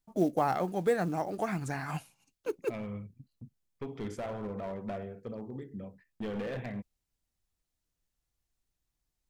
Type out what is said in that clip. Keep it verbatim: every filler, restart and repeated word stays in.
củ quả ông có biết là nó cũng có hàng rào. Ờ, thuốc trừ sâu rồi đòi đầy tôi đâu có biết đâu, giờ để hàng